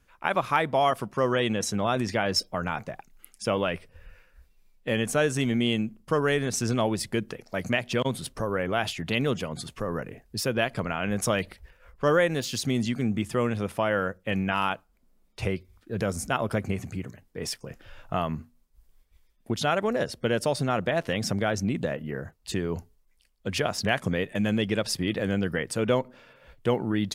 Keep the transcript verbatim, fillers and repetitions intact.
I have a high bar for pro readiness, and a lot of these guys are not that. So like, and it doesn't even mean pro readiness isn't always a good thing. Like Mac Jones was pro ready last year. Daniel Jones was pro ready. They said that coming out, and it's like pro readiness just means you can be thrown into the fire and not take. It doesn't not look like Nathan Peterman, basically, um, which not everyone is, but it's also not a bad thing. Some guys need that year to adjust and acclimate, and then they get up to speed, and then they're great. So don't don't read